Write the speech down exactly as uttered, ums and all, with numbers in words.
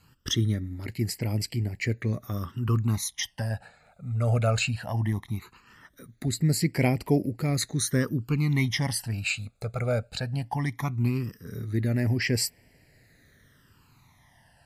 Při něm Martin Stránský načetl a dodnes čte mnoho dalších audioknih. Pustme si krátkou ukázku z té úplně nejčerstvější, teprve před několika dny vydaného šest.